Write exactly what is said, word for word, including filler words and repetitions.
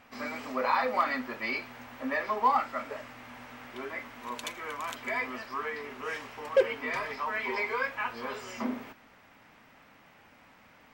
What I want him to be, and then move on from there. Good. Well, thank you very much. Okay. It was very, very informative. Yeah, very helpful. You think good? Absolutely. Yes.